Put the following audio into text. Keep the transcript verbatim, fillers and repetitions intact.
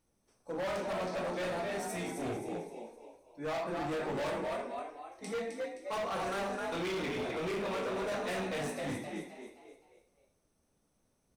Cobalt का मतलब हो गया यहाँ पे सी ओ, तो यहाँ पे लिख दिया कोबाल्ट, ठीक है। अब अगर अमीन लिखेंगे, अमीन का मतलब होता है एन एस पी,